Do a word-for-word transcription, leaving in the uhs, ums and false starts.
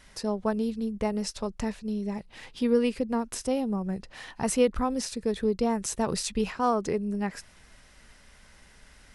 Till one evening Dennis told Tiffany that he really could not stay a moment, as he had promised to go to a dance that was to be held in the next